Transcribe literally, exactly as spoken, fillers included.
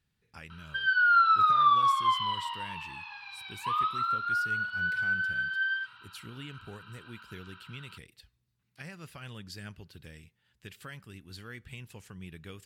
I know. With our less is more strategy, specifically focusing on content, it's really important that we clearly communicate. I have a final example today that frankly was very painful for me to go